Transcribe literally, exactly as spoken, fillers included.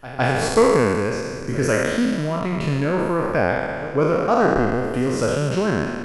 I have spoken of this because I keep wanting to know for a fact whether other people feel such enjoyment.